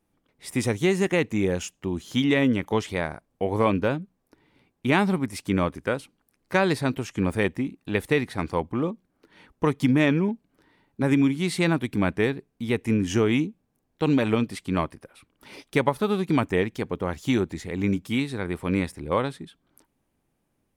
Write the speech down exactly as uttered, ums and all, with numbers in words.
Στις αρχές δεκαετίας του χίλια εννιακόσια ογδόντα, οι άνθρωποι της κοινότητας κάλεσαν τον σκηνοθέτη Λευτέρη Ξανθόπουλο προκειμένου να δημιουργήσει ένα ντοκιματέρ για την ζωή των μελών της κοινότητας. Και από αυτό το ντοκιματέρ και από το αρχείο της ελληνικής ραδιοφωνίας τηλεόρασης